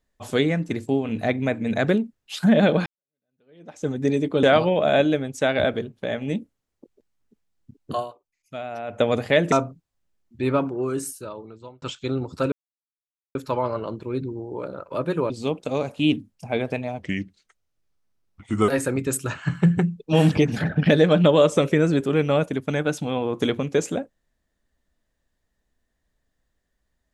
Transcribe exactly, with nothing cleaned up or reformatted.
حرفيا تليفون اجمد من ابل. واحد اندرويد احسن من الدنيا دي كلها، اه. سعره اقل من سعر ابل، فاهمني؟ اه. فانت متخيل تس- طب بيبقى او اس او نظام تشغيل مختلف طبعا عن اندرويد و- وابل، ولا بالظبط، اه اكيد حاجه تانية اكيد. كده يسميه تسلا؟ ممكن. غالبا هو اصلا في ناس بتقول ان هو تليفون هيبقى اسمه تليفون تسلا.